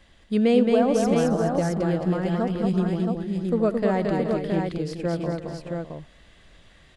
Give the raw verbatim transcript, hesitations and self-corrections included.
You may well smile at the idea of my helping anyone, for what could I do to keep you struggle?